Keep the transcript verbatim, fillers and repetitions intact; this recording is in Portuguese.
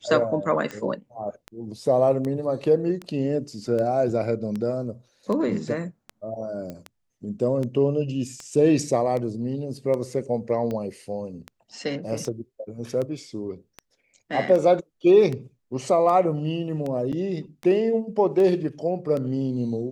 precisava é, comprar um iPhone. O salário mínimo aqui é mil e quinhentos reais, arredondando. Pois então, é. é. Então, em torno de seis salários mínimos para você comprar um iPhone. Sim. Essa diferença é absurda. É. Apesar de que o salário mínimo aí tem um poder de compra mínimo.